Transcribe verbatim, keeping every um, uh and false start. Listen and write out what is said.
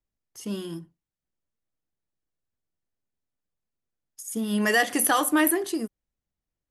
Sim, sim, mas acho que só os mais antigos.